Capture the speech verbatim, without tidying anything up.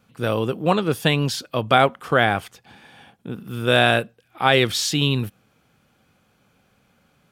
though, that one of the things about craft that I have seen